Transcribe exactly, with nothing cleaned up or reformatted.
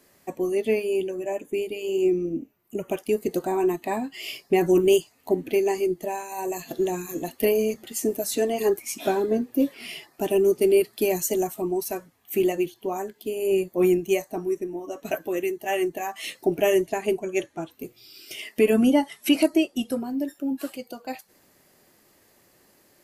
para poder eh, lograr ver eh, los partidos que tocaban acá. Me aboné, compré las entradas, las, las, las tres presentaciones anticipadamente para no tener que hacer la famosa fila virtual que hoy en día está muy de moda para poder entrar, entrar, comprar entradas en cualquier parte. Pero mira, fíjate, y tomando el punto que tocas